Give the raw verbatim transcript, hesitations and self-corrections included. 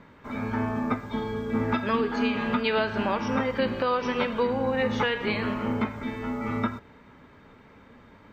Но уйти невозможно, и ты тоже не будешь один.